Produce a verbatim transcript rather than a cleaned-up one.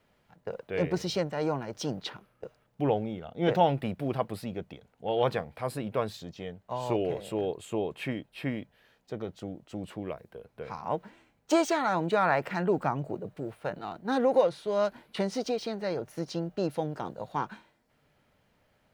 的，而不是现在用来进场的。不容易啦，因为通常底部它不是一个点，我我讲它是一段时间所所所去去这个租租出来的。对，好，接下来我们就要来看陆港股的部分哦。那如果说全世界现在有资金避风港的话，